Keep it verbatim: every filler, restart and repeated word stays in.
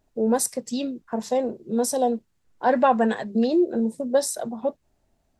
وماسكة تيم حرفيا، مثلا أربع بني آدمين، المفروض بس بحط